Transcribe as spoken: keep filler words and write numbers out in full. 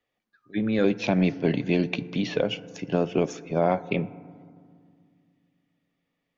Którymi ojcami byli wielki pisarz, filozof Joachim